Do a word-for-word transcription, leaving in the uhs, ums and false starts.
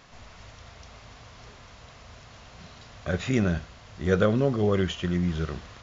афина я давно говорю с телевизором